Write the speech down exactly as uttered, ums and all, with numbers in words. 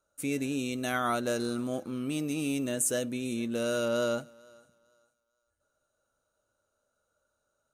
الكافرين على المؤمنين سبيلا.